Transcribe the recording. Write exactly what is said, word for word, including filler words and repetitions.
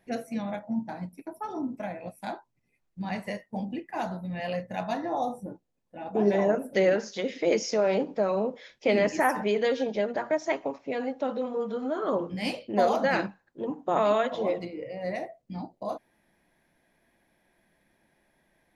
a senhora contar. A gente fica falando para ela, sabe? Mas é complicado, viu? Ela é trabalhosa, Meu trabalhosa. Deus, difícil, hein? Então, que nessa Isso. vida hoje em dia não dá para sair confiando em todo mundo, não. Nem Não pode, dá. Não nem pode. pode. É, não pode.